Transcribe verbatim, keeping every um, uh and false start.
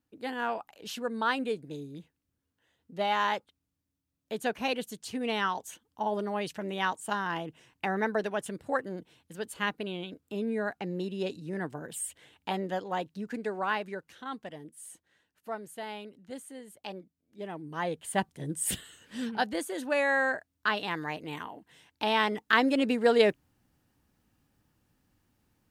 you know, she reminded me that it's okay just to tune out all the noise from the outside and remember that what's important is what's happening in your immediate universe, and that, like, you can derive your confidence from saying this is, and, you know, my acceptance mm-hmm. of this is where I am right now. And I'm going to be really